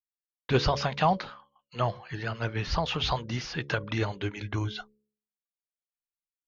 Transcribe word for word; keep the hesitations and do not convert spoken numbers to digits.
deux cent cinquante? Non, il y en avait cent soixante-dix établis en deux mille douze.